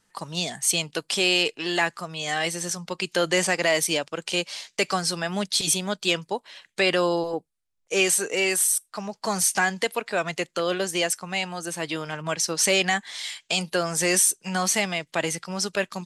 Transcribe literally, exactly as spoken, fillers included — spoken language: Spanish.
Comida. Siento que la comida a veces es un poquito desagradecida porque te consume muchísimo tiempo, pero es, es como constante porque obviamente todos los días comemos desayuno, almuerzo, cena. Entonces, no sé, me parece como súper